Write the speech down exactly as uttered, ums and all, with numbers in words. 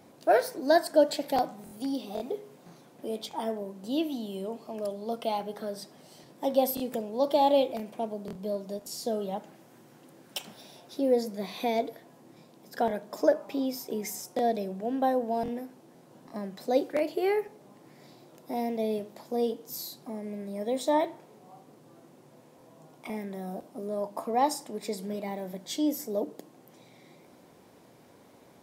First, let's go check out the head, which I will give you. I'm going to look at because I guess you can look at it and probably build it. So, yeah. Here is the head. It's got a clip piece, a stud, a one by one um, plate right here, and a plate um, on the other side, and a, a little crest, which is made out of a cheese slope.